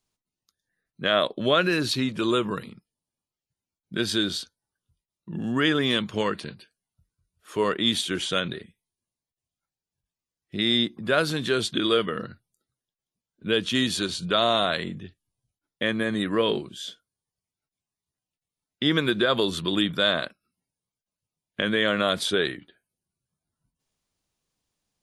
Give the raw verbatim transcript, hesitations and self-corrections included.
Now, what is he delivering? This is really important for Easter Sunday. He doesn't just deliver that Jesus died and then he rose. Even the devils believe that, and they are not saved.